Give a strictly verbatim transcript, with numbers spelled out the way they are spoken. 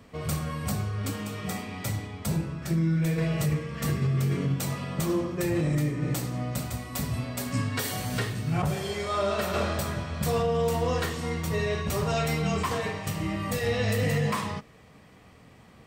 그래 그래雨はこうして隣の席で